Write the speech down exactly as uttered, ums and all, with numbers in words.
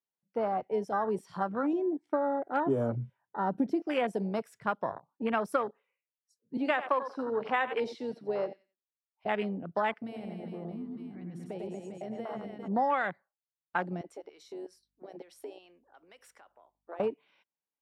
that is always hovering for us, yeah. uh, particularly as a mixed couple. You know, so you got folks who have issues with having a black man in the room or in the space, and then more augmented issues when they're seeing a mixed couple, right?